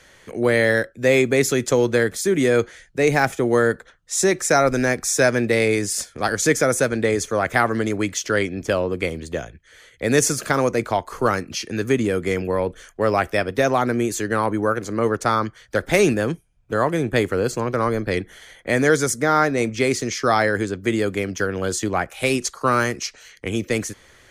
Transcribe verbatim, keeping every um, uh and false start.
where they basically told their studio they have to work six out of the next seven days, like or six out of seven days for like however many weeks straight until the game's done. And this is kind of what they call crunch in the video game world, where like they have a deadline to meet, so you're going to all be working some overtime. They're paying them. They're all getting paid for this, as long as they're all getting paid. And there's this guy named Jason Schreier, who's a video game journalist who like hates crunch, and he thinks